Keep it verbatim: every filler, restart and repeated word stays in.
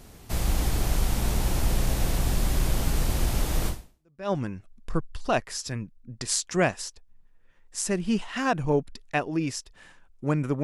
The bellman, perplexed and distressed, said he had hoped, at least, when the